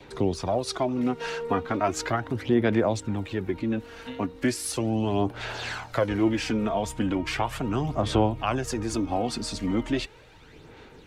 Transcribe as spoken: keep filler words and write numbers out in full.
groß rauskommen. Man kann als Krankenpfleger die Ausbildung hier beginnen und bis zur kardiologischen Ausbildung schaffen. Also alles in diesem Haus ist es möglich.